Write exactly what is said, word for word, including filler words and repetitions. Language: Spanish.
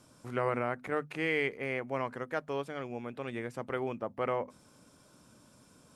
Pues la verdad, creo que, eh, bueno, creo que a todos en algún momento nos llega esa pregunta, pero